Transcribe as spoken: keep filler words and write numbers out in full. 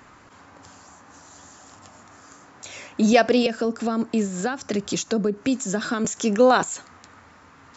я приехал к вам из завтраки чтобы пить за хамский глаз